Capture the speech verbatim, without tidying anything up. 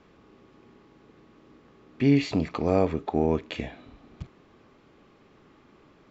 песни клавы коки